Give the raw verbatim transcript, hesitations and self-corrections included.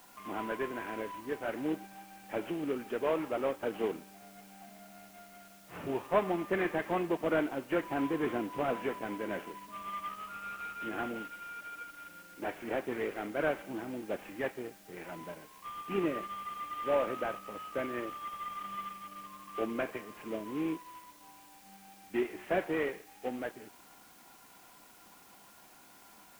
محمد بن حنفیه فرمود تزول الجبال ولا تزول. کوه‌ها ممکنه تکان بخورن از جا کنده بشن، تو از جا کنده نشد. این همون نصیحت پیغمبر است، اون همون وصیت پیغمبر است. این راه برخاستن امت اسلامی، بعثت امت